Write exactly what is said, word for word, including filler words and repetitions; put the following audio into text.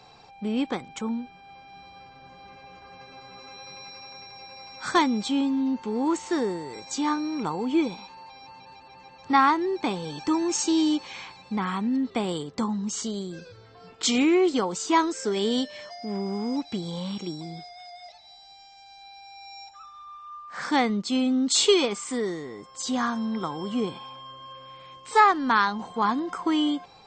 吕本中。恨君不似江楼月，南北东西，南北东西，只有相随无别离。恨君却似江楼月，暂满还亏